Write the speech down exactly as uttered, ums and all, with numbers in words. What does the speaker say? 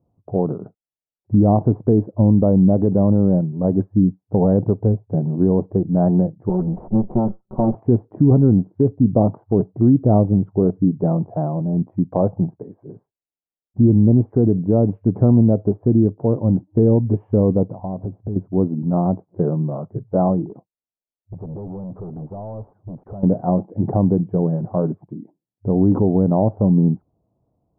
Porter. The office space owned by mega-donor and legacy philanthropist and real estate magnate Jordan Schnitzer costs just two hundred fifty bucks for three thousand square feet downtown and two parking spaces. The administrative judge determined that the city of Portland failed to show that the office space was not fair market value. It's a big win for Gonzalez, who's trying to oust incumbent Joanne Hardesty. The legal win also means